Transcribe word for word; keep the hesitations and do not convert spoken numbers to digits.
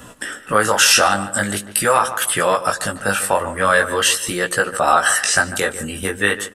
Roedd Osian yn licio actio ac yn perfformio efo theatr fach Llangefni hefyd.